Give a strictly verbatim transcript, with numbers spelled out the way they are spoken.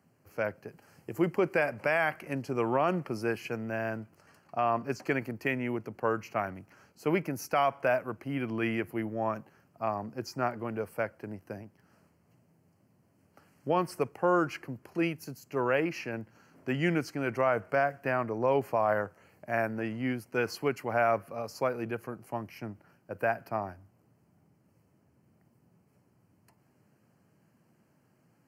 affected. If we put that back into the run position, then um, it's going to continue with the purge timing. So we can stop that repeatedly if we want. Um, it's not going to affect anything. Once the purge completes its duration, the unit's going to drive back down to low fire, and the, use, the switch will have a slightly different function at that time.